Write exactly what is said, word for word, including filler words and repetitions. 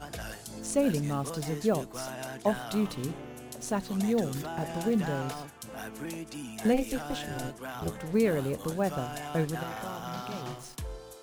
Sailing masters of yachts, off-duty, sat and yawned at the windows. Lazy fishermen looked wearily at the weather over their garden gates.